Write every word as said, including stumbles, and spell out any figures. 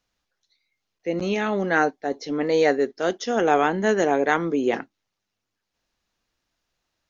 Tenia una alta xemeneia de totxo a la banda de la Gran Via.